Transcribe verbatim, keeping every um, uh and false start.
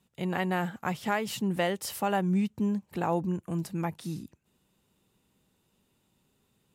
in einer archaischen Welt voller Mythen, Glauben und Magie.